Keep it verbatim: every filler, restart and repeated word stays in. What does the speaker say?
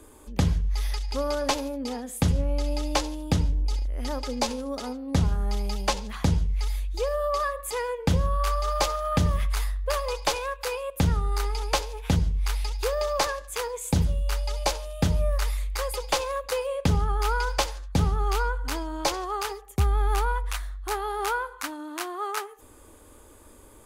Pulling the string, helping you unwind. You want to know, but it can't be tied. You want to steal, cause it can't be bought.